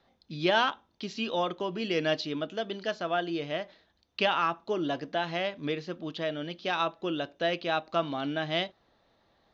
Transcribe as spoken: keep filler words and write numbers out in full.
या किसी और को भी लेना चाहिए। मतलब इनका सवाल ये है, क्या आपको लगता है, मेरे से पूछा है इन्होंने, क्या आपको लगता है, कि आपका मानना है